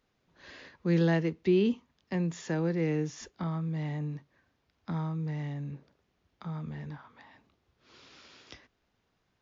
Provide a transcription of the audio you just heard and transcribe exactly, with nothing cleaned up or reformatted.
We let it be, and so it is. Amen. Amen. Amen. Amen.